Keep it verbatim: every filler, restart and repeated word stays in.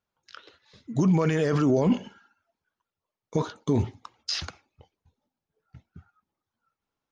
Good morning, everyone. Oh, oh.